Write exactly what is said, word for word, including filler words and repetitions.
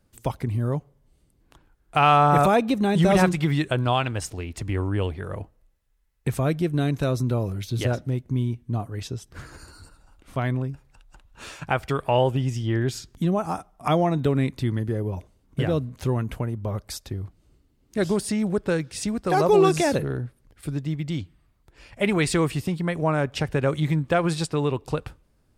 fucking hero? Uh, if I give nine thousand, you would have to give it anonymously to be a real hero. If I give nine thousand dollars, does yes. that make me not racist? Finally, after all these years, you know what? I, I want to donate too. Maybe I will. Maybe yeah. I'll throw in twenty bucks too. Yeah, go see what the see what the yeah, level go look is at it. For, for the D V D. Anyway, so if you think you might want to check that out, you can. That was just a little clip